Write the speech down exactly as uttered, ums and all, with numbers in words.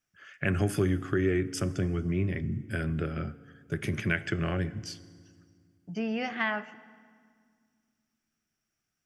And hopefully you create something with meaning and uh, that can connect to an audience. Do you have